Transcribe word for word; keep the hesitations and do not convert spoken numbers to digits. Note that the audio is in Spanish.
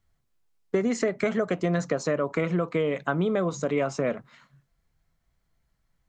te dice qué es lo que tienes que hacer o qué es lo que a mí me gustaría hacer.